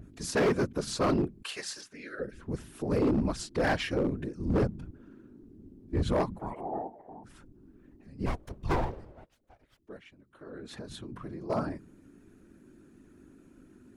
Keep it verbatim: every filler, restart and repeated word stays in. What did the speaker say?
to say that the sun kisses the earth with flame-mustachioed lip is awkward, and yet the poem in which that expression occurs has some pretty lines.